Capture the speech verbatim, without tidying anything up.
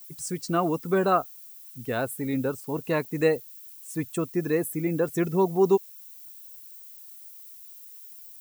Light ಸ್ವಿಚ್ನ ಒತ್ಬೇಡ. Gas cylinder ಸೋರ್ಕೆ ಆಗ್ತಿದೆ. Switch ಒತ್ತಿದ್ರೆ cylinder ಸಿಡ್ದ್ ಹೋಗ್ಬೋದು.